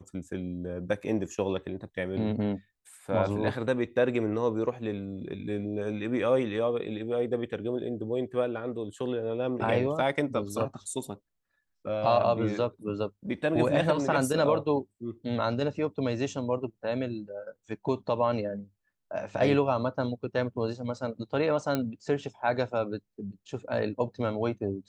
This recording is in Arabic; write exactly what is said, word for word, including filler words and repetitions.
في في الباك اند في شغلك اللي انت بتعمله. م- م. ففي مظبوط. الاخر ده بيترجم ان هو بيروح للاي بي اي الاي بي اي ده بيترجمه الاند بوينت بقى اللي عنده الشغل اللي انا يعني ايوه بتاعك انت بصراحه بالظبط. تخصصك. اه اه بالظبط بالظبط. فبيترجم في واحنا الاخر ان اصلا بيحصل عندنا اه برضو م- م، عندنا في اوبتمايزيشن برضو بتتعمل آه، في الكود طبعا يعني. آه، في اي ايوه لغه عامه ممكن تعمل اوبتمايزيشن مثلا بطريقه مثلا بتسيرش في حاجه فبتشوف الاوبتيمم واي تو